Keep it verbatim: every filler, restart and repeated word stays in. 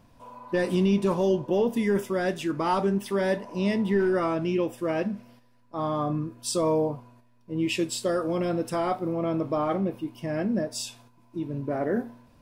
that you need to hold both of your threads, your bobbin thread and your uh, needle thread. Um, so, and you should start one on the top and one on the bottom if you can. That's even better.